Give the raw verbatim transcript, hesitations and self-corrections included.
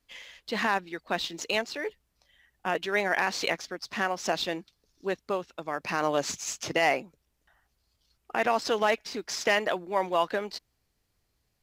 to have your questions answered uh, during our Ask the Experts panel session with both of our panelists today. I'd also like to extend a warm welcome to